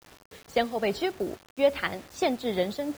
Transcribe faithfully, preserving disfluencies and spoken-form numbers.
先后被拘捕、约谈、限制人身